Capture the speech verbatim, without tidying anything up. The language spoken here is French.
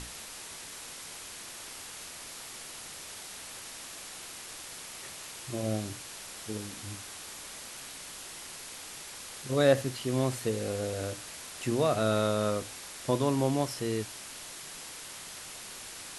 Ouais. Ouais, effectivement, c'est, euh, tu vois, euh, pendant le moment, c'est